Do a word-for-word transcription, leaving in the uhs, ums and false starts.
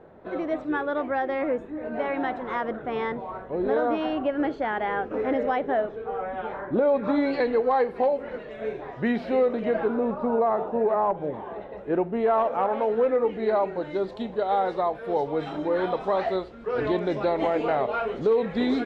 To do this for my little brother, who's very much an avid fan. Oh, yeah? Little D, give him a shout out, and his wife Hope. Little D and your wife Hope, be sure to get the new Two Line Crew album. It'll be out. I don't know when it'll be out, but just keep your eyes out for it. We're, we're in the process of getting it done right now. Little D,